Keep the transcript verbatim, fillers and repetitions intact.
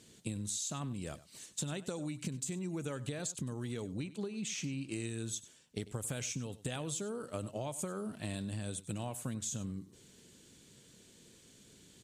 insomnia. Tonight, though, we continue with our guest, Maria Wheatley. She is a professional dowser, an author, and has been offering some